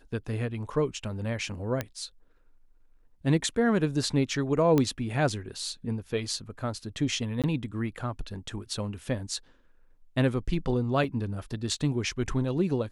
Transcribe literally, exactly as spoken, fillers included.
that they had encroached on the national rights. An experiment of this nature would always be hazardous in the face of a constitution in any degree competent to its own defense, and of a people enlightened enough to distinguish between a legal